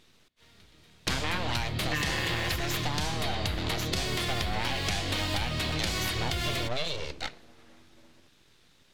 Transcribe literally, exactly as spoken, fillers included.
Smoking weed.